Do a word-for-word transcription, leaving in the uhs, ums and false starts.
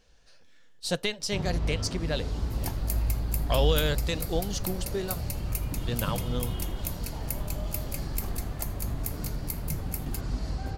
Så den tænker det, den skal vi da lave. Ja. Og øh, den unge skuespiller ved navnet